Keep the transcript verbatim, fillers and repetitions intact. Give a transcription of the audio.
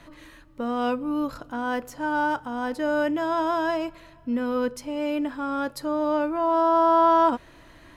Baruch atah Adonai noten haTorah